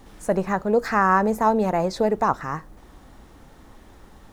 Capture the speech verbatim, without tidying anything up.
สวัสดีค่ะคุณลูกค้าไม่ทราบมีอะไรให้ช่วยหรือเปล่าคะ